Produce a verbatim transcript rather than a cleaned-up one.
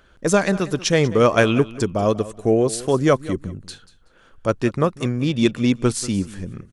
As I entered the chamber, I looked about, of course, for the occupant, but did not immediately perceive him.